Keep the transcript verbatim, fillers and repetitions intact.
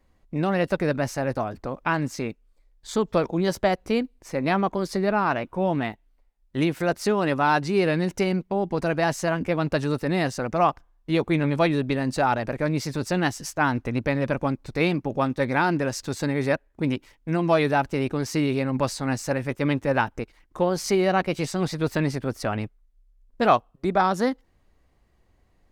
non è detto che debba essere tolto, anzi, sotto alcuni aspetti, se andiamo a considerare come l'inflazione va a agire nel tempo, potrebbe essere anche vantaggioso tenerselo, però io qui non mi voglio sbilanciare, perché ogni situazione è a sé stante, dipende per quanto tempo, quanto è grande la situazione che c'è, quindi non voglio darti dei consigli che non possono essere effettivamente adatti. Considera che ci sono situazioni e situazioni, però di base